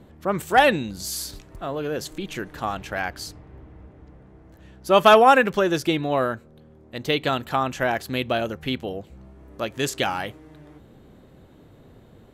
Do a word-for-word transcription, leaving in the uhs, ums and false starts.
From friends. Oh, look at this. Featured contracts. So if I wanted to play this game more and take on contracts made by other people, like this guy,